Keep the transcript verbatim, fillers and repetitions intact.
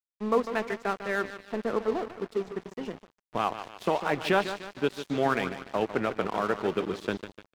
most metrics out there tend to overlook, which is the decision. Wow. So I just this morning opened up an article that was sent